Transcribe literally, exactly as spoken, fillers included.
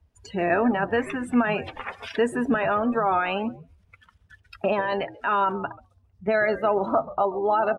Two. Now this is my this is my own drawing, and um, there is a, a lot of